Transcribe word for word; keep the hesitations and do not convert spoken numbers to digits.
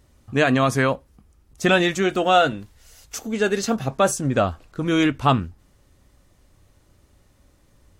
네, 안녕하세요. 지난 일주일 동안 축구 기자들이 참 바빴습니다. 금요일 밤